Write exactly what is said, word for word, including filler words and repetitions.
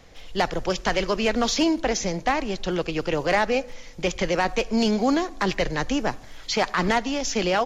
la propuesta del Gobierno sin presentar, y esto es lo que yo creo grave de este debate, ninguna alternativa. O sea, a nadie se le ha